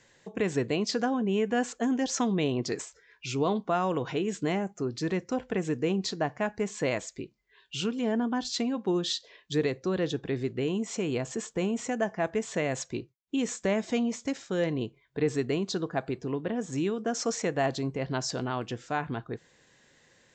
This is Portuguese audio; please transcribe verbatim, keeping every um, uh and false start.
O presidente da Unidas, Anderson Mendes. João Paulo Reis Neto, diretor-presidente da Capesesp. Juliana Martinho Busch, diretora de Previdência e Assistência da Capesesp. E Stephen Stefani, presidente do Capítulo Brasil da Sociedade Internacional de Fármaco